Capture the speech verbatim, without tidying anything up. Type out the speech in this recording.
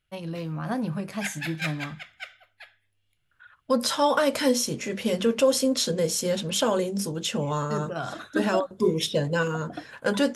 那一类吗？那你会看喜剧片吗？我超爱看喜剧片，就周星驰那些什么《少林足球》啊，是的，对，还有《赌神》啊，嗯，对，